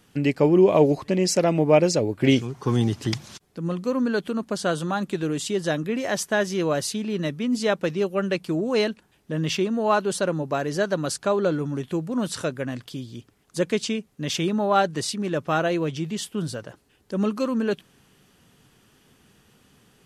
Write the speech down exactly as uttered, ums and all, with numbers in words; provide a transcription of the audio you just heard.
د کولو او غوښتنې سره مبارزه وکړي. د ملګرو ملتونو په سازمان کې د روسیې ځانګړي استازي واسیلی نبینزیا په دې غونډه کې وویل له نشئی موادو سره مبارزه د مسکو له لومړیتوبونو څخه ګڼل کیږي ځکه چې نشئی مواد د سیمې لپاره یوه جدي ستونزه ده. د ملګرو ملتونو